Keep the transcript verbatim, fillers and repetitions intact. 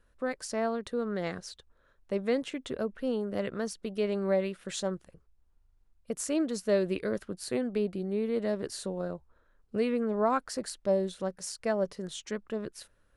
wreck sailor to a mast, they ventured to opine that it must be getting ready for something. It seemed as though the earth would soon be denuded of its soil, leaving the rocks exposed like a skeleton stripped of its